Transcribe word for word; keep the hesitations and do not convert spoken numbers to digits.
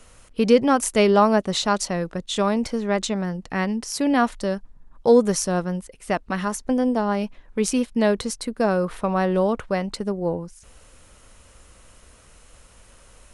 He did not stay long at the chateau, but joined his regiment, and, soon after, all the servants, except my husband and I, received notice to go, for my lord went to the wars.